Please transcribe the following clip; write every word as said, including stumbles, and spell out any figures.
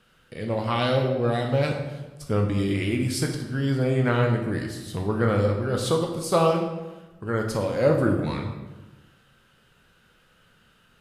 In Ohio, where I'm at, it's going to be eighty-six degrees and eighty-nine degrees. So we're going to we're going to soak up the sun. We're going to tell everyone